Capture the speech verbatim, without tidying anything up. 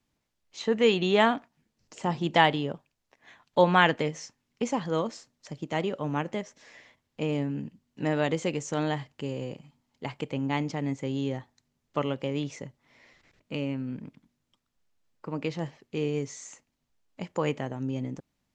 Yo te diría Sagitario o Martes. Esas dos, Sagitario o Martes, em, me parece que son las que, las que te enganchan enseguida, por lo que dice. Em, Como que ella es, es poeta también,